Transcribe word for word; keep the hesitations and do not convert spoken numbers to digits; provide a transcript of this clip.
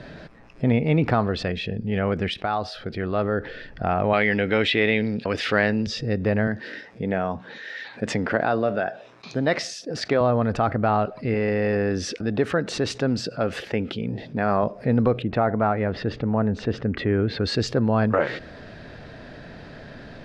Any any conversation, you know, with your spouse, with your lover, uh, while you're negotiating with friends at dinner, you know, it's incredible. I love that. The next skill I want to talk about is the different systems of thinking. Now, in the book, you talk about you have system one and system two. So system one, right.